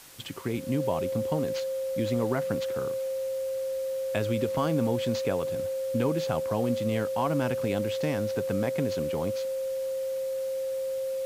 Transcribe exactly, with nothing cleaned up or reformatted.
to create new body components using a reference curve. As we define the motion skeleton, notice how ProEngineer automatically understands that the mechanism joints